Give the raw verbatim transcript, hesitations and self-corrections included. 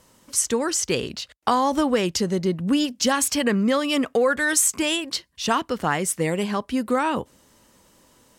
store stage, all the way to the did we just hit a million orders stage. Shopify's there to help you grow.